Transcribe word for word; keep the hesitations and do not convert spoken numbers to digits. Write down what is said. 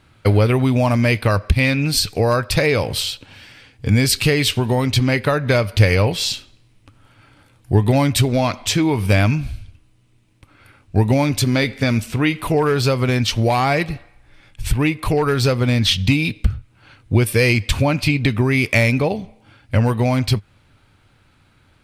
whether we want to make our pins or our tails. In this case, we're going to make our dovetails. We're going to want two of them. We're going to make them three quarters of an inch wide, three quarters of an inch deep, with a twenty degree angle, and we're going to